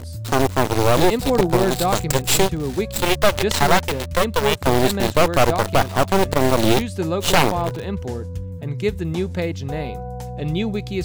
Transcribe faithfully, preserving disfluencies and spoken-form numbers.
To import a Word document into a wiki, just select the Import from M S Word Document option, choose the local file to import, and give the new page a name. A new wiki is